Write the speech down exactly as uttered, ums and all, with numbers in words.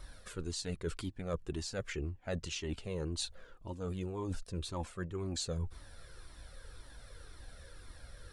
for the sake of keeping up the deception, had to shake hands, although he loathed himself for doing so.